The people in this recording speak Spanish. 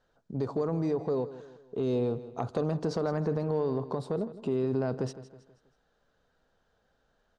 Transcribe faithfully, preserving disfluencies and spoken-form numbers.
de jugar un videojuego. Eh, actualmente solamente tengo dos consolas, que es la P C